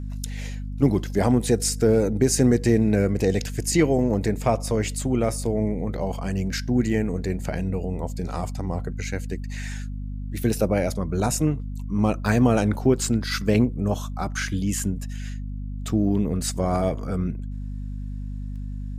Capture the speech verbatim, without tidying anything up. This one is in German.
Nun gut, wir haben uns jetzt äh, ein bisschen mit, den, äh, mit der Elektrifizierung und den Fahrzeugzulassungen und auch einigen Studien und den Veränderungen auf den Aftermarket beschäftigt. Ich will es dabei erstmal belassen. Mal einmal einen kurzen Schwenk noch abschließend tun, und zwar ähm,